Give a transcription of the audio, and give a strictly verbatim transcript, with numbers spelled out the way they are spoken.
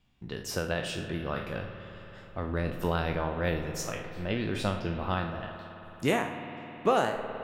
So that should be like a, a red flag already. That's like, maybe there's something behind that. Yeah, but